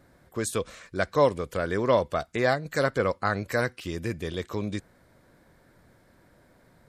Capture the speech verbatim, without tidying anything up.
Questo l'accordo tra l'Europa e Ankara, però Ankara chiede delle condizioni.